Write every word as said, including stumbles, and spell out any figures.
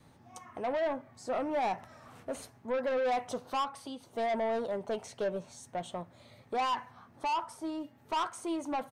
And I will. So, um, yeah. Let's, we're going to react to Foxy's Family and Thanksgiving Special. Yeah, Foxy. Foxy is my